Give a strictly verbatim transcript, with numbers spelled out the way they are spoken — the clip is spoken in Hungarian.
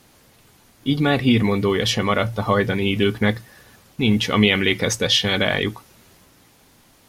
Így már hírmondója se maradt a hajdani időknek, nincs, ami emlékeztessen rájuk.